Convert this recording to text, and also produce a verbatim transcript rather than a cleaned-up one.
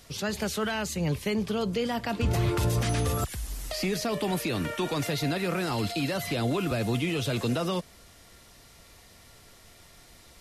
A estas horas en el centro de la capital. Sirsa Automoción, tu concesionario Renault y Dacia en Huelva y Bollullos al Condado.